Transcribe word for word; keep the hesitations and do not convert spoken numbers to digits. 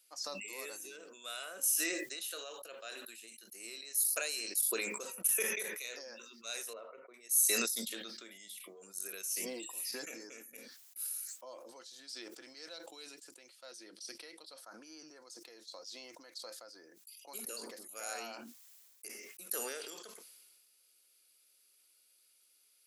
Passadora, né? Mas deixa lá o trabalho do jeito deles para eles, por enquanto. Eu quero é. mesmo mais lá para conhecer no sentido turístico, vamos dizer assim. Sim, com certeza. Ó, eu vou te dizer, a primeira coisa que você tem que fazer, você quer ir com a sua família, você quer ir sozinho, como é que você vai fazer? Quanto então, você quer ficar? Vai... Então, eu, eu tô